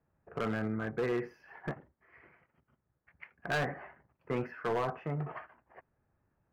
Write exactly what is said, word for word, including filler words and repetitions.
put them in my base. Alright, thanks for watching.